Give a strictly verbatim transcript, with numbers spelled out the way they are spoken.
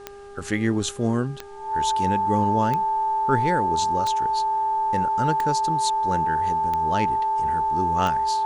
Her figure was formed, her skin had grown white, her hair was lustrous, and unaccustomed splendor had been lighted in her blue eyes.